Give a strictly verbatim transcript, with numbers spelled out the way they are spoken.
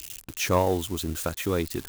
Charles was infatuated.